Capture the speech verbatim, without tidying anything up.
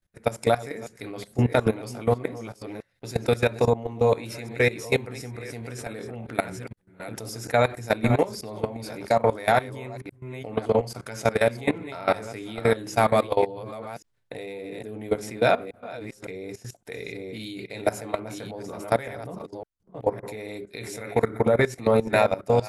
estas clases que nos juntan en los salones, pues entonces ya todo el mundo, y siempre, siempre, siempre, siempre sale un plan. Entonces cada que salimos nos vamos al carro de alguien o nos vamos a casa de alguien a seguir el sábado eh, de universidad, que es este, y en la semana hacemos las tareas, ¿no? Porque extracurriculares no hay nada, todos